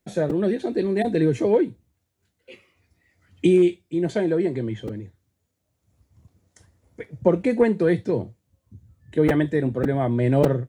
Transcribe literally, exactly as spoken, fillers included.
O sea, unos días antes, un día antes, le digo, yo voy. Y, y no saben lo bien que me hizo venir. ¿Por qué cuento esto? Que obviamente era un problema menor